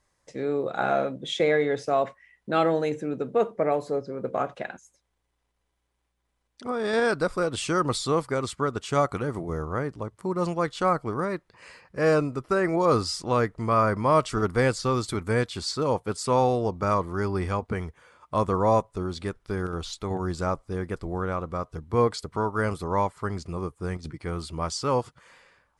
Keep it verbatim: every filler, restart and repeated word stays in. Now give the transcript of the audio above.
to uh, share yourself, not only through the book, but also through the podcast. Oh yeah, definitely had to share myself. Got to spread the chocolate everywhere, right? Like, who doesn't like chocolate, right? And the thing was, like, my mantra, advance others to advance yourself. It's all about really helping other authors get their stories out there, get the word out about their books, the programs, their offerings, and other things. Because myself,